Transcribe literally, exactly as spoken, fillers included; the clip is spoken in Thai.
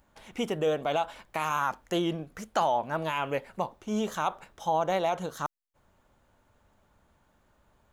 พี่จะเดินไปแล้วกราบตีนพี่ต่องามๆเลยบอกพี่ครับพอได้แล้วเถอะครับ